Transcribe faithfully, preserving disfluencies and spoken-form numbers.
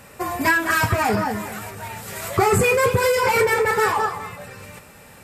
ng apple. Kung sino po yung unang naka